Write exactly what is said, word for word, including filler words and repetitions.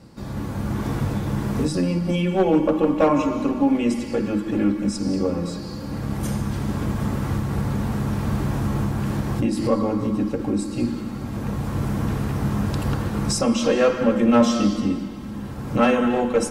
Если нет не его, он потом там же в другом месте пойдет вперед, не сомневаюсь. Есть в Бхагавад-гите такой стих. Самшаятма винашити, наям лока